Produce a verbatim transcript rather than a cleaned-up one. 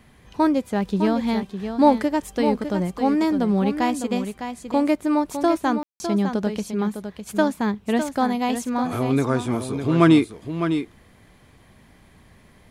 本日は企業編。もうくがつということで今年度も折り返しです。今月も千藤さんと一緒にお届けします。千藤さん、よろしくお願いします。お願いします。ほんまにほんまに